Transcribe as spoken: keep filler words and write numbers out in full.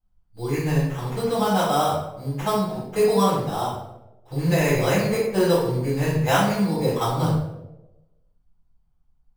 우리는 장소 중 하나가 인천국제공항이다. 국내 여행객들도 붐비는 대한민국의 방문.